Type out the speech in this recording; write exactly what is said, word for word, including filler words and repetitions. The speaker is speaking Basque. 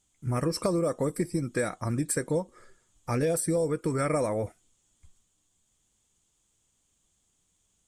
Marruskadura koefizientea handitzeko, aleazioa hobetu beharra dago.